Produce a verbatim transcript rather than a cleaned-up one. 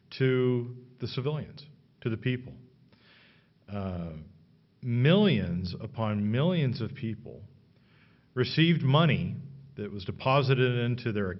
to the civilians, to the people. Uh, millions upon millions of people received money that was deposited into their